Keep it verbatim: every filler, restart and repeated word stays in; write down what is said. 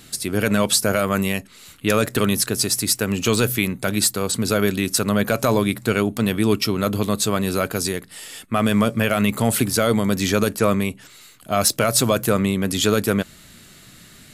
verejné obstarávanie, elektronické cez systém Josephine, takisto sme zaviedli cenové katalógy, ktoré úplne vylučujú nadhodnocovanie zákaziek. Máme meraný konflikt záujmov medzi žiadateľmi a spracovateľmi, medzi žiadateľmi